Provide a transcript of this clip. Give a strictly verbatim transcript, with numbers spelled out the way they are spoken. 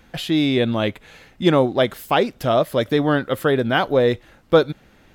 and like, you know, like fight tough. Like they weren't afraid in that way, but